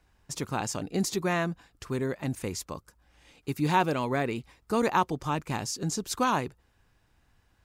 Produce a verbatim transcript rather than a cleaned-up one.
Masterclass on Instagram, Twitter, and Facebook. If you haven't already, go to Apple Podcasts and subscribe.